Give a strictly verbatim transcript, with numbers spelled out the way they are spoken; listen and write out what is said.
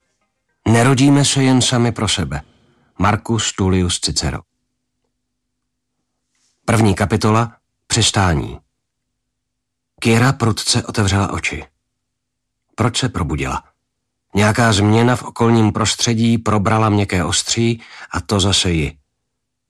Nerodíme se jen sami pro sebe. Marcus Tullius Cicero. První kapitola. Přistání. Kyra prudce otevřela oči. Proč se probudila? Nějaká změna v okolním prostředí probrala měkké ostří a to zase ji.